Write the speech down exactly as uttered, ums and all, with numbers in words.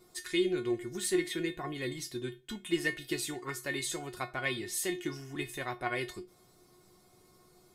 screen. Donc vous sélectionnez parmi la liste de toutes les applications installées sur votre appareil celle que vous voulez faire apparaître